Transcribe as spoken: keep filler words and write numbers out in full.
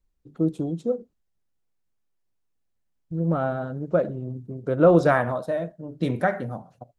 cư trú trước. Nhưng mà như vậy thì về lâu dài họ sẽ tìm cách để họ